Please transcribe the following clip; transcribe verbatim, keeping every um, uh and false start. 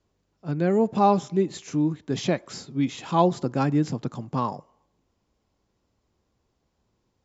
a narrow path leads through the shacks which house the guardians of the compound